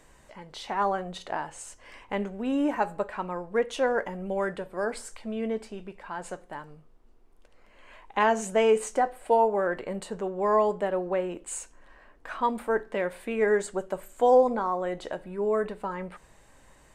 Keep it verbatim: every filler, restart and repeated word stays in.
and challenged us, and we have become a richer and more diverse community because of them. As they step forward into the world that awaits, comfort their fears with the full knowledge of your divine presence.